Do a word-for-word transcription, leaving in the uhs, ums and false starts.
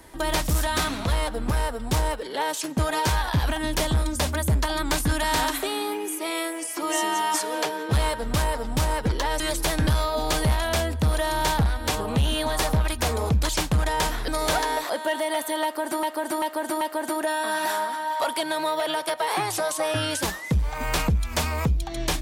Temperatura, mueve, mueve, mueve la cintura. Abran el telón, se presenta la más dura. Sin censura, Sin censura. Mueve, mueve, mueve la estoy estando de altura. Conmigo es de fábrica, no tu cintura. Hoy perderás la cordura, cordura, cordura, cordura. Porque no mover lo que para eso se hizo.